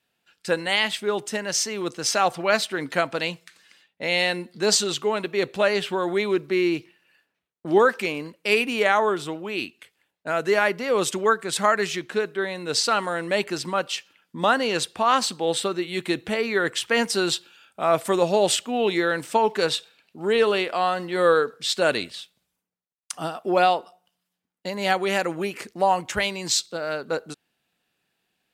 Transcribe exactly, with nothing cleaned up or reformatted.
to Nashville, Tennessee with the Southwestern Company. And this is going to be a place where we would be working eighty hours a week. Uh, the idea was to work as hard as you could during the summer and make as much money as possible so that you could pay your expenses uh, for the whole school year and focus really on your studies. Uh, well, anyhow, we had a week-long training uh,